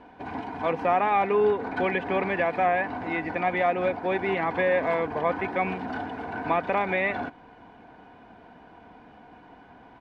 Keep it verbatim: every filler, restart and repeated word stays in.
और सारा आलू कोल्ड स्टोर में जाता है। ये जितना भी आलू है, कोई भी यहाँ पे बहुत ही कम मात्रा में